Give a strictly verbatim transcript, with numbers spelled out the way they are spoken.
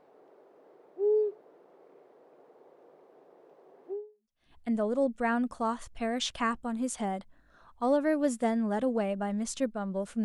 and the little brown cloth parish cap on his head. Oliver was then led away by Mister Bumble from